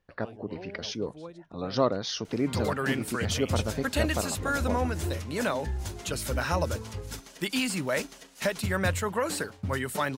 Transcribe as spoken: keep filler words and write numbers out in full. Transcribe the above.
cap codificació. Aleshores, s'utilitza la codificació per defecte per a la plataforma.